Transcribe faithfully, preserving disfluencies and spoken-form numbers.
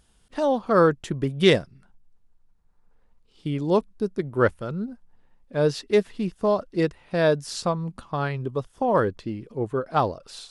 Tell her to begin." He looked at the griffin as if he thought it had some kind of authority over Alice.